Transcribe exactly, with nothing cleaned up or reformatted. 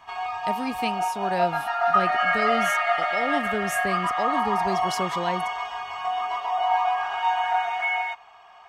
everything sort of, like, those, all of those things, all of those ways we're socialized